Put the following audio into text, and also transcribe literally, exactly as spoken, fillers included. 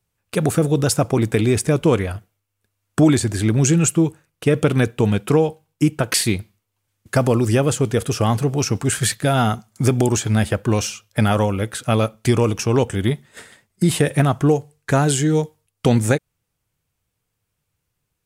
και αποφεύγοντας τα πολυτελή εστιατόρια. Πούλησε τις λιμουζίνες του και έπαιρνε το μετρό ή ταξί. Κάπου αλλού διάβασα ότι αυτός ο άνθρωπος, ο οποίος φυσικά δεν μπορούσε να έχει απλώς ένα Rolex, αλλά τη Rolex ολόκληρη, είχε ένα απλό Casio των δέκα.